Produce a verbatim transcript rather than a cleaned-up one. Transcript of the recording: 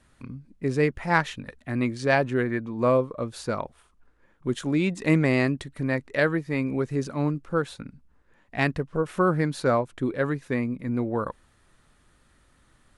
is a passionate and exaggerated love of self, which leads a man to connect everything with his own person and to prefer himself to everything in the world.